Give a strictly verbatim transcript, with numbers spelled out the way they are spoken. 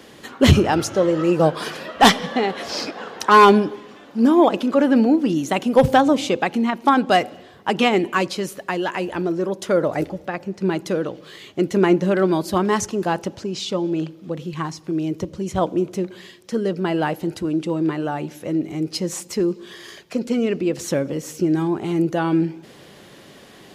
I'm still illegal. um, no, I can go to the movies. I can go fellowship. I can have fun. But again, I just, I, I, I'm a little turtle. I go back into my turtle, into my turtle mode. So I'm asking God to please show me what he has for me and to please help me to, to live my life and to enjoy my life and, and just to continue to be of service, you know. And um,